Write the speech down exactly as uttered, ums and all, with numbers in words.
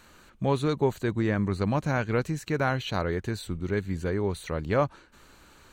موضوع گفتگوی امروز ما تغییراتی است که در شرایط صدور ویزای استرالیا